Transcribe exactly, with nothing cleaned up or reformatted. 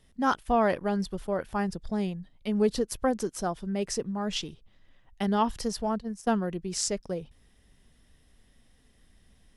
Not far it runs before it finds a plain, in which it spreads itself and makes it marshy, and oft 'tis wont in summer to be sickly.